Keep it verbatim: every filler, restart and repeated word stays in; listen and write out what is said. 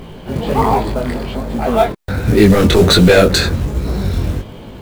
Everyone talks about